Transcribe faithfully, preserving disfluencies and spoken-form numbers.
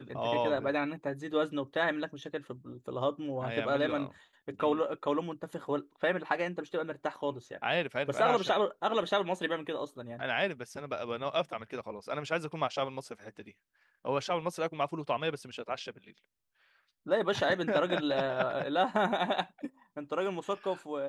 انت كده اه كده ب- بعيد عن ان انت هتزيد وزن وبتاع، هيعمل لك مشاكل في ال- في الهضم، وهتبقى هيعمل دايما له. القولون القولون منتفخ وال- فاهم الحاجه، انت مش تبقى مرتاح خالص يعني. عارف عارف بس انا اغلب عشان الشعب اغلب الشعب المصري بيعمل كده اصلا يعني. انا عارف، بس انا بقى انا وقفت اعمل كده خلاص. انا مش عايز اكون مع الشعب المصري في الحته دي. هو الشعب المصري اكل مع فول وطعميه بس مش هتعشى بالليل. لا يا باشا عيب، انت راجل آه، لا انت راجل مثقف